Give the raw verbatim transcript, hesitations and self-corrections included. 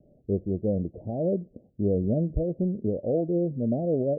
If you're going to college, you're a young person, you're older, no matter what,